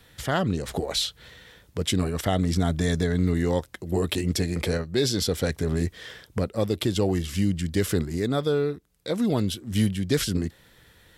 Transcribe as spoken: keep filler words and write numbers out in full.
family, of course. But, you know, your family's not there. They're in New York working, taking care of business effectively. But other kids always viewed you differently. And other, everyone's viewed you differently.